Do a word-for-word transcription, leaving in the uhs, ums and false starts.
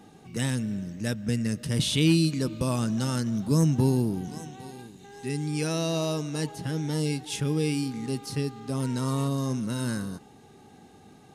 دەنگ لە بنکەشەی لە بانان گۆم بوو دنیا مەتەمە چۆی لە چ دانامە